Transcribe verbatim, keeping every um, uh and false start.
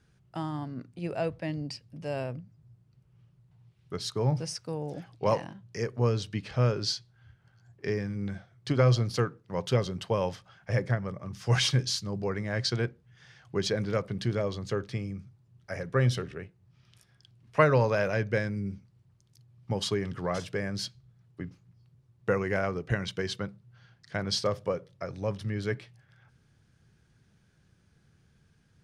um, you opened the the school. The school. Well, yeah. It was because in two thousand thirteen, well, two thousand twelve, I had kind of an unfortunate snowboarding accident, which ended up in two thousand thirteen. I had brain surgery. Prior to all that, I'd been mostly in garage bands. We barely got out of the parents' basement kind of stuff, but I loved music.